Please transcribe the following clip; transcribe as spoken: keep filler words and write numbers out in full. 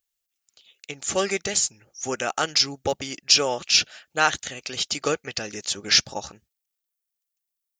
Infolgedessen wurde Anju Bobby George nachträglich die Goldmedaille zugesprochen.